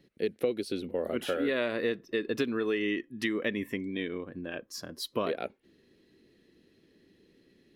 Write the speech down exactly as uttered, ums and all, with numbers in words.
It focuses more on Which, her. Yeah, it, it it didn't really do anything new in that sense, but yeah.